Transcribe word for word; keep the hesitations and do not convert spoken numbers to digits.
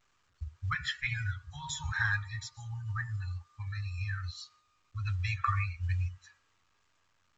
Whitfield also had its own windmill for many years, with a bakery beneath.